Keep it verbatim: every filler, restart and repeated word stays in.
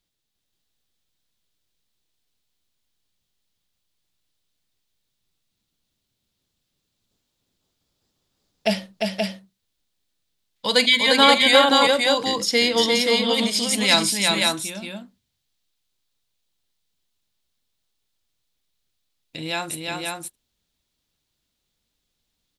O da O geliyor da ne geliyor ne yapıyor? Ne yapıyor? yapıyor? Bu şeyi olumsuz şey, olumlu ilişkisini yansıtıyor. yansıtıyor. E, yans, e, yans,